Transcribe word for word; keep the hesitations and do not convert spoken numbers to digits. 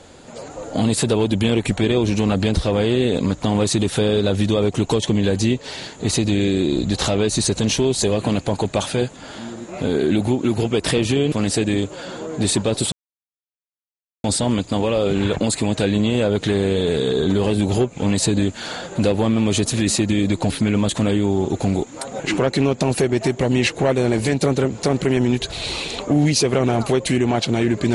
On essaie d'abord de bien récupérer. Aujourd'hui, on a bien travaillé. Maintenant, on va essayer de faire la vidéo avec le coach, comme il l'a dit. Essayer de, de travailler sur certaines choses. C'est vrai qu'on n'est pas encore parfait. Euh, le, groupe, le groupe est très jeune. On essaie de, de se battre tous ensemble. Maintenant, voilà, les onze qui vont être alignés avec les, le reste du groupe. On essaie d'avoir un même objectif, d'essayer de, de confirmer le match qu'on a eu au, au Congo. Je crois que notre temps faible était premier, je crois, dans les vingt à trente premières minutes. Où oui, c'est vrai, on a un peu tué le match, on a eu le pénal.